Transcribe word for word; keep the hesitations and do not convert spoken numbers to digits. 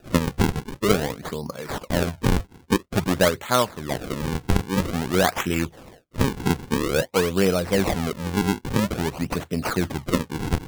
almost, um, could be very powerful lesson. We actually, or a realisation that we wouldn't simply have just been treated